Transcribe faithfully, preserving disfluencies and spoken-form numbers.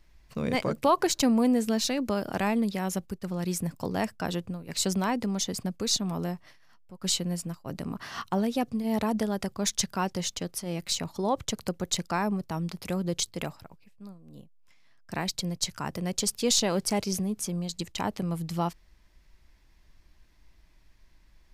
Ну, не, поки... поки що ми не знайшли, бо реально я запитувала різних колег, кажуть, ну, якщо знайдемо, щось напишемо, але поки що не знаходимо. Але я б не радила також чекати, що це якщо хлопчик, то почекаємо там до трьох до чотирьох років. Ну, ні. Краще не чекати. Найчастіше оця різниця між дівчатами в два